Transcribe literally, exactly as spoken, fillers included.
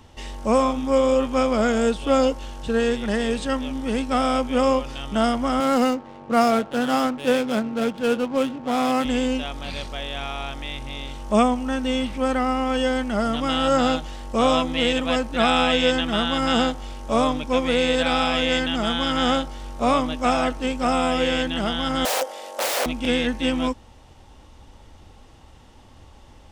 ओम भूर्भुवस्सुः श्री गणेशं विघ्नेभ्यो नमः। प्रार्थनान्ते गन्धक्षतपुष्पाणि समर्पयामि। ओम नंदीश्वराय नमः। ओम वीरभद्राय नमः। ओम कुबेराय नमः। ओम कार्तिकाय नमः। कीर्तिमुख